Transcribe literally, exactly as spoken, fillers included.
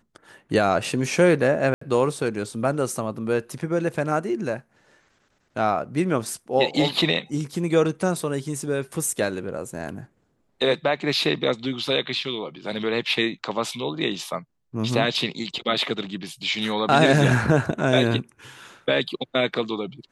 Ya şimdi şöyle, evet doğru söylüyorsun. Ben de ıslamadım. Böyle tipi böyle fena değil de. Ya bilmiyorum, sp- Yani o, o ilkini ilkini gördükten sonra ikincisi böyle fıs geldi biraz yani. evet belki de şey biraz duygusal yakışıyor da olabilir. Hani böyle hep şey kafasında oluyor ya insan. Hı İşte hı. her şeyin ilki başkadır gibisi düşünüyor olabiliriz Aynen. ya. Belki Aynen. belki onunla alakalı da olabilir.